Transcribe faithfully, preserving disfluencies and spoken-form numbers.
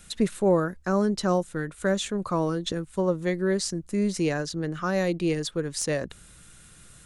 Before, Ellen Telford, fresh from college and full of vigorous enthusiasm and high ideas, would have said,